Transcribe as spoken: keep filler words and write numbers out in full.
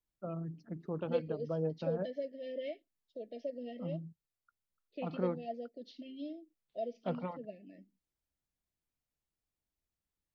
अ, एक छोटा सा देखो, डब्बा जैसा है। छोटा सा घर है, छोटा सा घर अ, है, खिड़की अखरोट। दरवाजा कुछ नहीं है, और इसके नीचे अखरोट। गाना है।